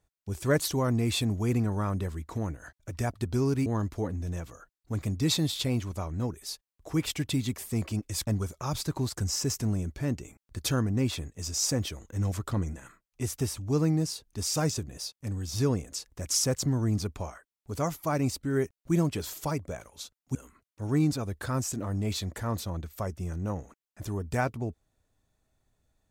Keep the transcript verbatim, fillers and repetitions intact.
With threats to our nation waiting around every corner, adaptability is more important than ever. When conditions change without notice, quick strategic thinking is, and with obstacles consistently impending, determination is essential in overcoming them. It's this willingness, decisiveness, and resilience that sets Marines apart. With our fighting spirit, we don't just fight battles, we win them. Marines are the constant our nation counts on to fight the unknown, and through adaptable